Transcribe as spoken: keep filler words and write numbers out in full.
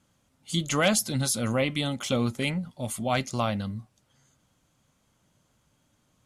He dressed in his Arabian clothing of white linen.